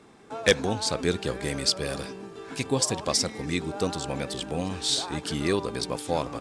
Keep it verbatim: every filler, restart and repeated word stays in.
É bom saber que alguém me espera, que gosta de passar comigo tantos momentos bons e que eu, da mesma forma,